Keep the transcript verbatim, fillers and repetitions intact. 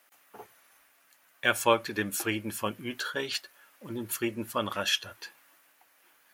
Er folgte dem Frieden von Utrecht und dem Frieden von Rastatt.